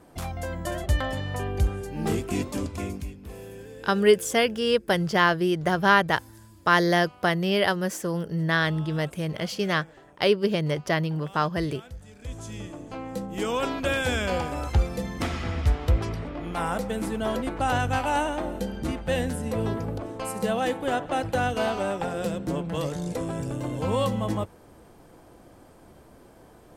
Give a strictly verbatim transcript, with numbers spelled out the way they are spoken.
ꯑꯃꯔꯤꯠꯁꯔꯒꯤ ꯄꯟꯖꯥꯕꯤ ꯙꯥꯕꯥꯗ ꯄꯥꯂꯛ, ꯄꯅꯤꯔ ꯑꯃꯁꯨꯡ ꯅꯥꯟꯒꯤ ꯃꯊꯦꯜ ꯑꯁꯤꯅ ꯑꯩꯕꯨ ꯍꯦꯟꯅ ꯆꯥꯅꯤꯡꯕ ꯐꯥꯎꯍꯜꯂꯤ꯫